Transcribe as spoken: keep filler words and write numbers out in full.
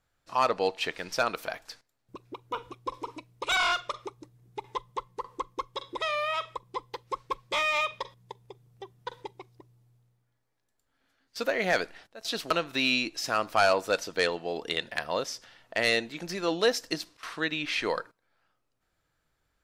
Audible chicken sound effect. So there you have it. That's just one of the sound files that's available in Alice, and you can see the list is pretty short.